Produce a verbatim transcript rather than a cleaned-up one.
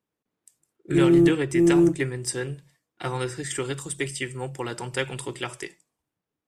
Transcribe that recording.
Leur leader était Arne Clementsson, avant d'être exclu rétrospectivement pour l'attentat contre Clarté.